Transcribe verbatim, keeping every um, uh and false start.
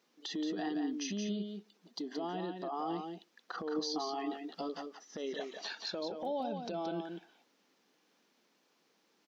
two m g divided by cosine of theta. So all I've done